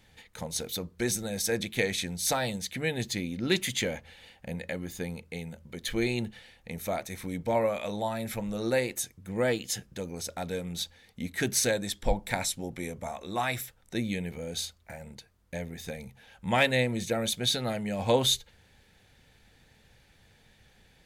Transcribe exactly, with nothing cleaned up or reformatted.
Concepts of business, education, science, community, literature, and everything in between. In fact, if we borrow a line from the late, great Douglas Adams, you could say this podcast will be about life, the universe, and everything. My name is Darren Smithson. I'm your host.